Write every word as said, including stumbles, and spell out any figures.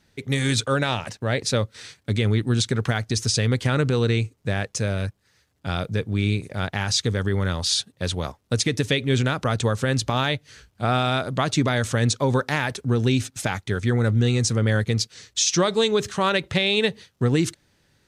fake news or not, right? So again, we, we're just going to practice the same accountability that uh, uh, that we uh, ask of everyone else as well. Let's get to fake news or not, brought to our friends by, uh, brought to you by our friends over at Relief Factor. If you're one of millions of Americans struggling with chronic pain, Relief